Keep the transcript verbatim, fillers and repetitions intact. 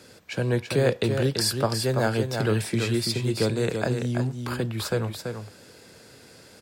Janneke et Brix parviennent à arrêter le réfugié sénégalais Aliou près du salon.